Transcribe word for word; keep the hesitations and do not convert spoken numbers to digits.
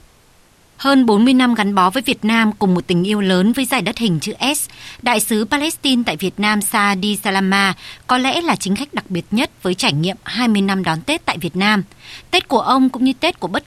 Hơn bốn mươi năm gắn bó với Việt Nam cùng một tình yêu lớn với dải đất hình chữ S, Đại sứ Palestine tại Việt Nam Saadi Salama có lẽ là chính khách đặc biệt nhất với trải nghiệm hai mươi năm đón Tết tại Việt Nam. Tết của ông cũng như Tết của bất